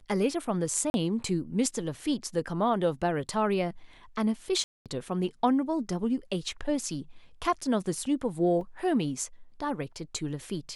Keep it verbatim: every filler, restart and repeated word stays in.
a letter from the same to Mister Lafitte, the commander of Barataria, an official letter from the Honourable W H Percy, captain of the sloop of war Hermes, directed to Lafitte.